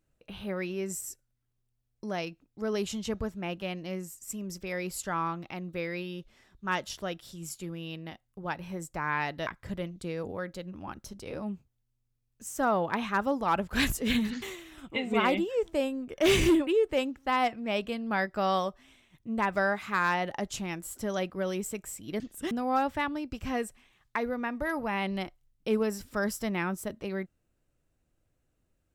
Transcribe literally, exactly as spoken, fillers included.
Harry's like relationship with Meghan is seems very strong and very much like he's doing what his dad couldn't do or didn't want to do. So I have a lot of questions. Why do you think do you think that Meghan Markle never had a chance to like really succeed in the royal family? Because I remember when it was first announced that they were